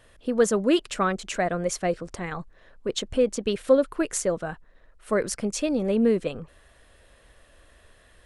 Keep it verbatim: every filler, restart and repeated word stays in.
He was a week trying to tread on this fatal tail, which appeared to be full of quicksilver, for it was continually moving.